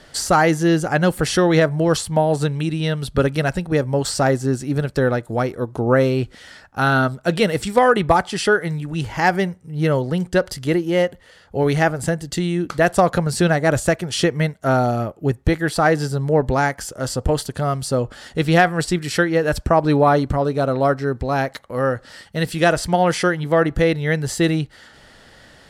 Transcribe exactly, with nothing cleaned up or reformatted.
sizes. I know for sure we have more smalls and mediums, but again, I think we have most sizes, even if they're like white or gray. Um, again, if you've already bought your shirt and we haven't, you know, linked up to get it yet, or we haven't sent it to you, that's all coming soon. I got a second shipment uh, with bigger sizes and more blacks uh, supposed to come. So if you haven't received your shirt yet, that's probably why. You probably got a larger black, or, and if you got a smaller shirt and you've already paid and you're in the city,